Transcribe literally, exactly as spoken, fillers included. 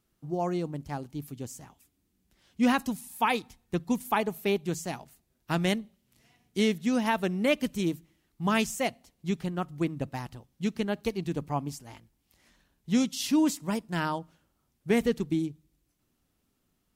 warrior mentality for yourself. You have to fight the good fight of faith yourself. Amen. If you have a negative mindset, you cannot win the battle. You cannot get into the promised land. You choose right now whether to be